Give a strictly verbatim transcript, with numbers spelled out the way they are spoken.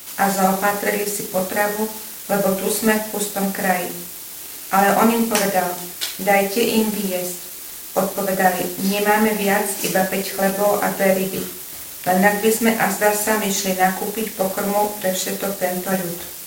a zaopatrili si potravu, lebo tu sme v pustom kraji. Ale on im povedal, dajte im vyjesť. Odpovedali, nemáme viac, iba päť chlebov a dve ryby. Len ak by sme azda sami šli nakúpiť pokrmu pre všetok tento ľud.